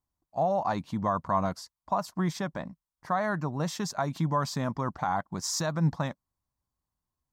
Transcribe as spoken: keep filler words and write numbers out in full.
all I Q Bar products, plus free shipping. Try our delicious I Q Bar sampler pack with seven plant